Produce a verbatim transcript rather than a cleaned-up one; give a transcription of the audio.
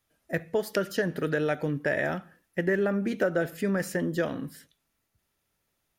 È posta al centro della contea ed è lambita dal fiume Saint Johns.